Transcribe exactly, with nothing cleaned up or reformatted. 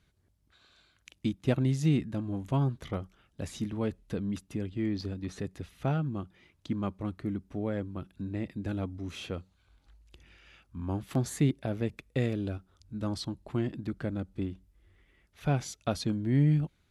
Éterniser dans mon ventre la silhouette mystérieuse de cette femme qui m'apprend que le poème naît dans la bouche. M'enfoncer avec elle dans son coin de canapé, face à ce mur